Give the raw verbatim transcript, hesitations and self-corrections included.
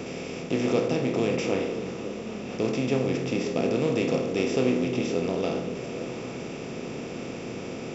if you got time you go and try roti john with cheese but I don't know they got they serve it with cheese or not lah